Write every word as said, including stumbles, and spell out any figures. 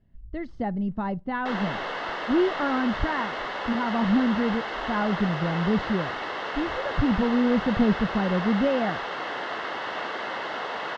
There's seventy-five thousand. We are on track to have one hundred thousand of them this year. These are the people we were supposed to fight over there.